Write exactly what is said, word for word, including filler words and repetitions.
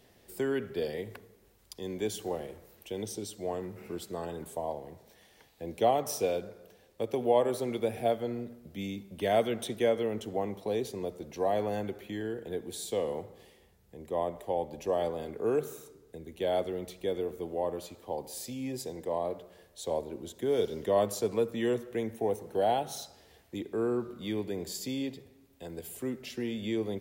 Third day in this way, Genesis one, verse nine and following. And God said, let the waters under the heaven be gathered together into one place, and let the dry land appear. And it was so. And God called the dry land earth, and the gathering together of the waters he called seas. And God saw that it was good. And God said, let the earth bring forth grass, the herb yielding seed, and the fruit tree yielding